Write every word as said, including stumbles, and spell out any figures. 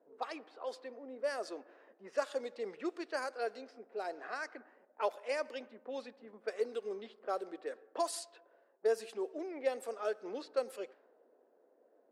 Vibes aus dem Universum. Die Sache mit dem Jupiter hat allerdings einen kleinen Haken. Auch er bringt die positiven Veränderungen nicht gerade mit der Post. Wer sich nur ungern von alten Mustern fragt,